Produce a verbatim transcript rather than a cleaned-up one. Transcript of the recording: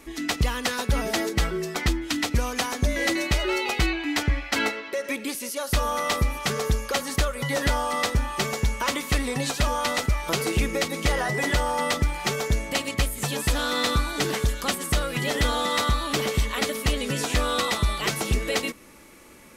Jana girl, Lola lady. Baby, this is your song, cause the story they long, and the feeling is strong. But to you, baby girl, I belong. Baby, this is your song, cause the story they long, and the feeling is strong. And to you, baby.